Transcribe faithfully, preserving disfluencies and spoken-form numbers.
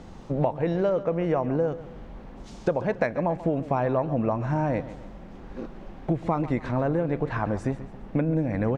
บอกให้เลิกก็ไม่ยอมเลิกจะบอกให้แต่งก็มาฟูมไฟร้องห่มร้องไห้กูฟังกี่ครั้งแล้วเรื่องนี้กูถามหน่อยสิมันเหนื่อยนะเว้ย